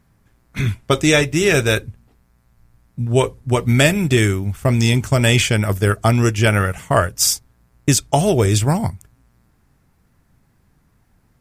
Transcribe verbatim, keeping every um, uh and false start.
But the idea that what what men do from the inclination of their unregenerate hearts is always wrong.